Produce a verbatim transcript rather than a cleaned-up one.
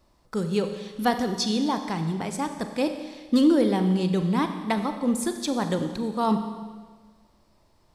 cửa hiệu và thậm chí là cả những bãi rác tập kết. Những người làm nghề đồng nát đang góp công sức cho hoạt động thu gom,